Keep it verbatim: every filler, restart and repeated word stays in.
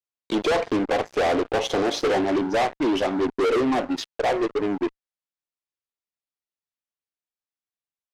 I giochi imparziali possono essere analizzati usando il teorema di Sprague-Grundy.